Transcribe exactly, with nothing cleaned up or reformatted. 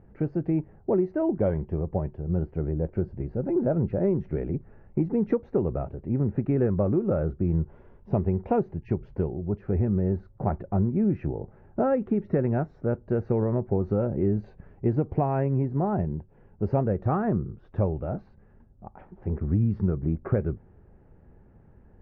electricity. Well, he's still going to appoint a Minister of Electricity, so things haven't changed, really. He's been chupstill about it. Even Fikile Mbalula has been something close to chupstill, which for him is quite unusual. Uh, he keeps telling us that uh, Cyril Ramaphosa is, is applying his mind. The Sunday Times told us, I think reasonably credible,